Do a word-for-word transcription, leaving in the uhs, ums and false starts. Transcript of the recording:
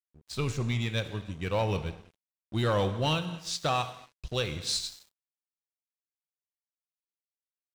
social media network, you get all of it. We are a one-stop place